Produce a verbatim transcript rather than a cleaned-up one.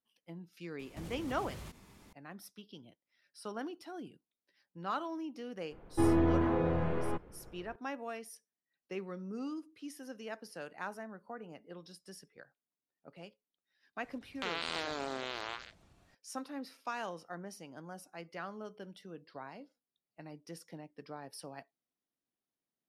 and fury, and they know it, and I'm speaking it. So let me tell you, not only do they slow down my voice, speed up my voice, they remove pieces of the episode as I'm recording it. It'll just disappear. Okay? My computer, sometimes files are missing unless I download them to a drive and I disconnect the drive. So I